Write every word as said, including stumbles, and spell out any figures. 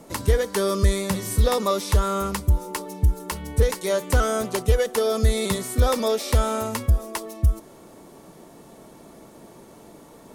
Give it to me, slow motion. Take your time, just give it to me, slow motion.